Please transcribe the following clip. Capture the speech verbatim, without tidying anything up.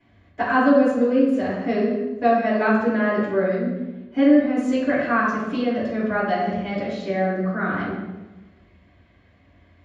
The other was Louisa, who, though her love denied it room, hid in her secret heart a fear that her brother had had a share in the crime.